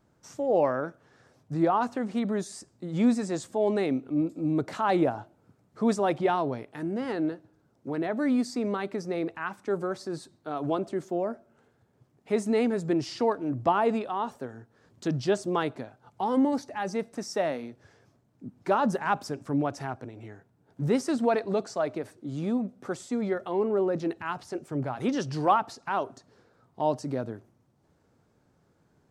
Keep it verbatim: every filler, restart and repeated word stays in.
four, the author of Hebrews uses his full name, Micaiah, who is like Yahweh. And then, whenever you see Micah's name after verses uh, one through four, his name has been shortened by the author to just Micah, almost as if to say, God's absent from what's happening here. This is what it looks like if you pursue your own religion absent from God. He just drops out altogether.